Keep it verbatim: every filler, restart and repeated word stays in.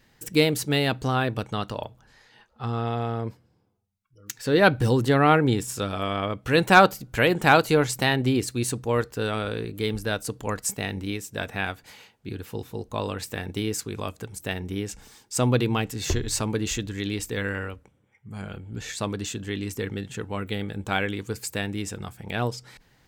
Games may apply, but not all. Uh, so yeah, build your armies. Uh, print out, print out your standees. We support uh, games that support standees, that have beautiful full color standees. We love them standees. Somebody might, somebody should release their, uh, somebody should release their miniature war game entirely with standees and nothing else.